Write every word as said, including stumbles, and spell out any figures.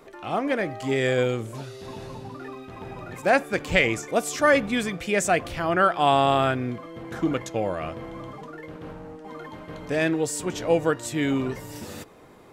I'm gonna give... If that's the case, let's try using P S I counter on Kumatora. Then we'll switch over to